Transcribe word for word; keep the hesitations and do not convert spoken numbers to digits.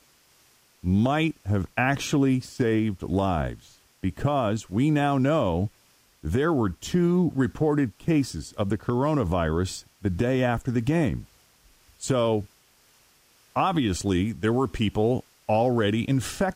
might have actually saved lives, because we now know there were two reported cases of the coronavirus the day after the game. So, obviously, there were people already infected.